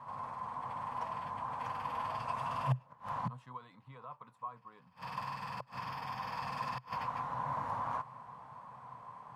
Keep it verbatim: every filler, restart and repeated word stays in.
Not sure whether you can hear that, but it's vibrating.